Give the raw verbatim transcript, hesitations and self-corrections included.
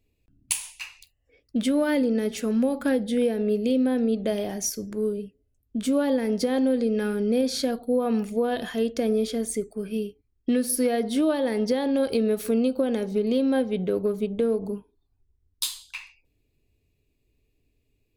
Jua linachomoka juu ya milima mida ya asubuhi. Jua la njano linaonesha kuwa mvua haitanyesha siku hii. Nusu ya jua la njano imefunikwa na vilima vidogo vidogo.